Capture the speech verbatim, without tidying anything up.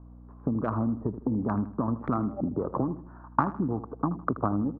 zum Geheimtipp in ganz Deutschland, der Grund, Altenburgs aufgefallen ist,